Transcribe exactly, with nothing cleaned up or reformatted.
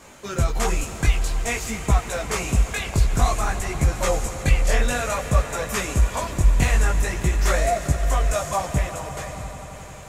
For the queen, bitch, and she popped the bean, bitch. Call my niggas over, bitch, and let her fuck the team. And I'm taking drag from the volcano.